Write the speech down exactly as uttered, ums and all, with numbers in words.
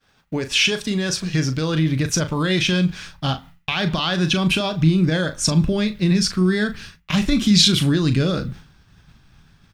with shiftiness, with his ability to get separation. Uh, I buy the jump shot being there at some point in his career. I think he's just really good.